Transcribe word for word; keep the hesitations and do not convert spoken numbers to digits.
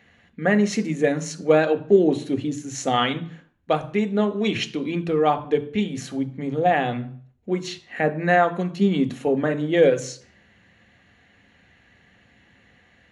Many citizens were opposed to his design, but did not wish to interrupt the peace with Milan, which had now continued for many years.